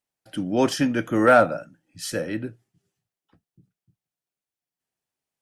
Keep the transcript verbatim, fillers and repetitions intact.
To watching the caravan, he said.